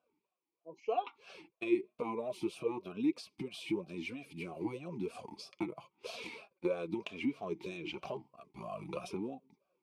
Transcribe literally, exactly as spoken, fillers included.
Bonsoir. Et parlons ce soir de l'expulsion des Juifs du Royaume de France. Alors, euh, donc les Juifs ont été, j'apprends, grâce à vous,